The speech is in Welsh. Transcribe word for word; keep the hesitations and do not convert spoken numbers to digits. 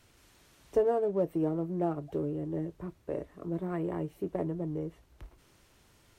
Dyna newyddion ofnadwy yn y papur am y rhai aeth i ben y mynydd.